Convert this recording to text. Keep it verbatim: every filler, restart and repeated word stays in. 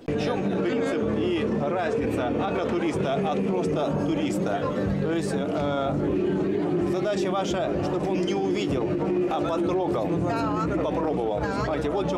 В чем принцип и разница агротуриста от просто туриста? То есть э, задача ваша, чтобы он не увидел, а потрогал, да. попробовал. Да. Понимаете, вот